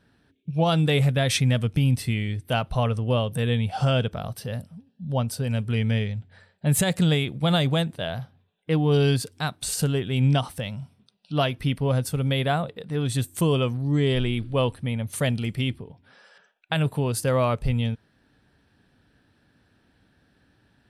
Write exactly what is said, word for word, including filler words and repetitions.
one, they had actually never been to that part of the world. They'd only heard about it once in a blue moon. And secondly, when I went there, it was absolutely nothing like people had sort of made out. It was just full of really welcoming and friendly people. And of course, there are opinions.